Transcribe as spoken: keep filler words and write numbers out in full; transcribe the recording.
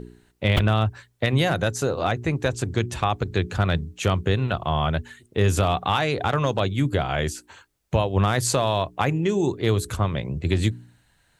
And uh, and yeah, that's a, I think that's a good topic to kind of jump in on. Is uh, I I don't know about you guys, but when I saw, I knew it was coming because you